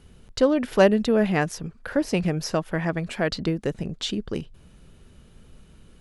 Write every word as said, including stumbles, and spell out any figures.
Dillard fled into a hansom, cursing himself for having tried to do the thing cheaply.